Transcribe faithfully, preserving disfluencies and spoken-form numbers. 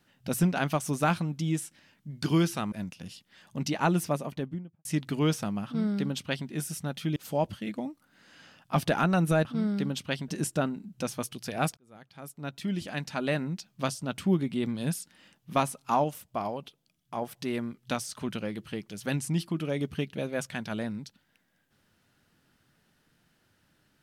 Das sind einfach so Sachen, die es größer endlich und die alles, was auf der Bühne passiert, größer machen. Mhm. Dementsprechend ist es natürlich Vorprägung. Auf der anderen Seite, mhm. dementsprechend ist dann das, was du zuerst gesagt hast, natürlich ein Talent, was naturgegeben ist, was aufbaut auf dem, dass es kulturell geprägt ist. Wenn es nicht kulturell geprägt wäre, wäre es kein Talent.